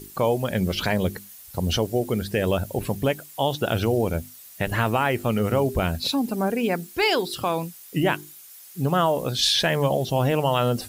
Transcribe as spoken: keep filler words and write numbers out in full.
komen. En waarschijnlijk, ik kan me zo voor kunnen stellen, op zo'n plek als de Azoren. Het Hawaii van Europa. Santa Maria, beeldschoon. Ja, normaal zijn we ons al helemaal aan het